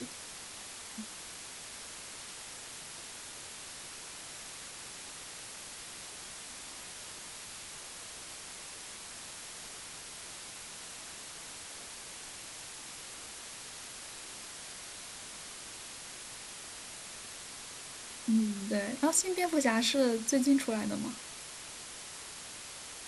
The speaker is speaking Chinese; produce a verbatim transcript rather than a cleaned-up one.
嗯，对。然后新蝙蝠侠是最近出来的吗？